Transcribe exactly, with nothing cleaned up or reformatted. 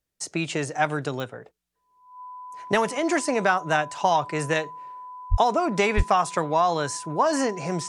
speeches ever delivered. Now, what's interesting about that talk is that although David Foster Wallace wasn't himself